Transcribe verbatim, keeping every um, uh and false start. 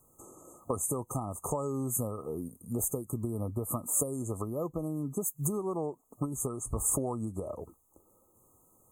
or still kind of closed, or the state could be in a different phase of reopening. Just do a little research before you go.